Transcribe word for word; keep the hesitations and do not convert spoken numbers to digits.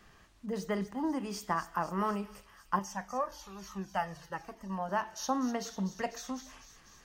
Des del punt de vista harmònic, els acords resultants d'aquest mode són més complexos